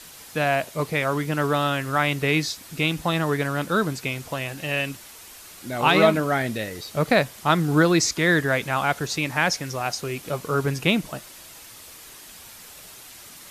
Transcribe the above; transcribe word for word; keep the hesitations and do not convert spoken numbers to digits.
that, okay, are we going to run Ryan Day's game plan or are we going to run Urban's game plan? And no, we're I running am, Ryan Day's. Okay. I'm really scared right now after seeing Haskins last week of Urban's game plan.